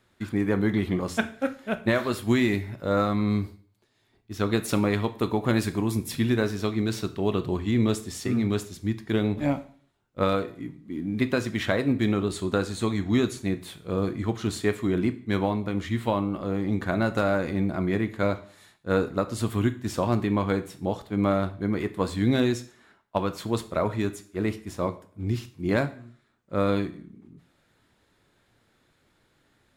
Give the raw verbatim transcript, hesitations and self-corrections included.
sich nicht ermöglichen lassen. Naja, was will ich? Ähm, ich sage jetzt einmal, ich habe da gar keine so großen Ziele, dass ich sage, ich muss da oder da hin, ich muss das sehen, ich muss das mitkriegen. Ja. Äh, nicht, dass ich bescheiden bin oder so, dass ich sage, ich will jetzt nicht. Äh, ich habe schon sehr viel erlebt. Wir waren beim Skifahren äh, in Kanada, in Amerika, äh, lauter so verrückte Sachen, die man halt macht, wenn man, wenn man etwas jünger ist. Aber sowas brauche ich jetzt ehrlich gesagt nicht mehr. Äh,